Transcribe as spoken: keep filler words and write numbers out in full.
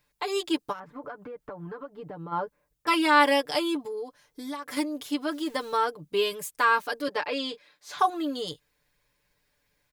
ꯑꯩꯒꯤ passbook update ꯇꯧꯅꯕꯒꯤꯗꯃꯛ ꯀꯌꯥꯔꯛ ꯑꯩꯕꯨ ꯂꯥꯛꯍꯟꯈꯤꯕꯒꯤꯗꯃꯛ ꯕꯦꯡꯛ ꯁ꯭ꯇꯥꯐ ꯑꯗꯨꯗ ꯑꯩ ꯁꯥꯎꯅꯤꯡꯢ꯫